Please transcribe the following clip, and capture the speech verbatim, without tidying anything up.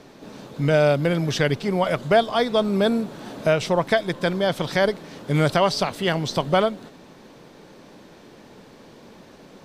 من المشاركين وإقبال أيضا من شركاء للتنمية في الخارج أن نتوسع فيها مستقبلا.